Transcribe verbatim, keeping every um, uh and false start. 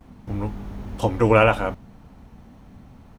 ผมรู้ผมรู้แล้วล่ะครับ